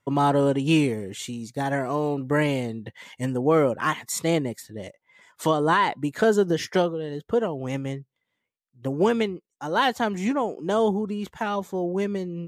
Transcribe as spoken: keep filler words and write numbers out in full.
model of the year. She's got her own brand in the world. I have to stand next to that. For a lot, because of the struggle that is put on women, the women, a lot of times you don't know who these powerful women